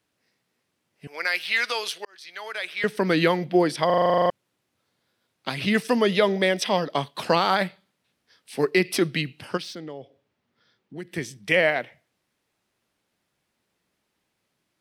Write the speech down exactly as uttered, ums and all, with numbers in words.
And when I hear those words, you know what I hear from a young boy's heart? I hear from a young man's heart a cry for it to be personal with his dad.